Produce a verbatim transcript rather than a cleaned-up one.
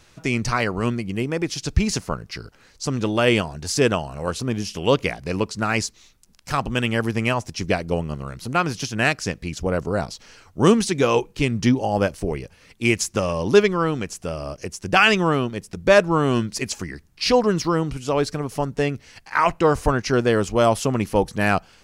the entire room that you need. Maybe it's just a piece of furniture, something to lay on, to sit on, or something just to look at that looks nice, complementing everything else that you've got going on in the room. Sometimes it's just an accent piece, whatever else. Rooms to Go can do all that for you. It's the living room, it's the it's the dining room, it's the bedrooms, it's for your children's rooms, which is always kind of a fun thing. Outdoor furniture there as well. So many folks now